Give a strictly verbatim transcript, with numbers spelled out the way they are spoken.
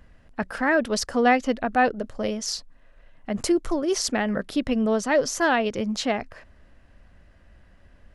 A crowd was collected about the place, and two policemen were keeping those outside in check.